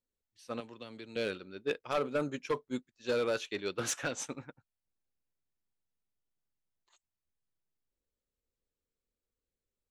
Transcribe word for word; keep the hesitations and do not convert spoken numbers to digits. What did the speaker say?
Biz sana buradan birini verelim dedi. Harbiden bir çok büyük bir ticari araç geliyordu az kalsın.